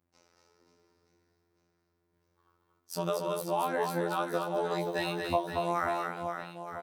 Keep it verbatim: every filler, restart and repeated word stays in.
So those waters were not the only thing called Mara.